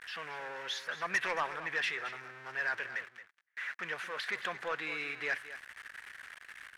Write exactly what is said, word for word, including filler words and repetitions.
sono, non mi trovavo, non mi piaceva, non, non era per me. Quindi ho, ho scritto un po' di, di